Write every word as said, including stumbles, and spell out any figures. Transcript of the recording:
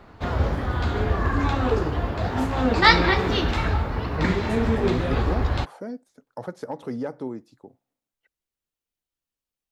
En fait, en fait c'est entre Yato et Tico.